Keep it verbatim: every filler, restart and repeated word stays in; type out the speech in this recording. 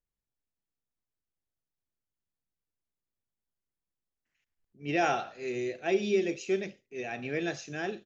Mirá, eh, hay elecciones eh, a nivel nacional